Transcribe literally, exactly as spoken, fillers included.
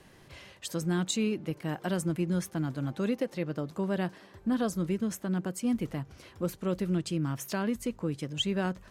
што значи дека разновидноста на донаторите треба да одговара на разновидноста на пациентите. Во спротивно ќе има австралици кои ќе доживеат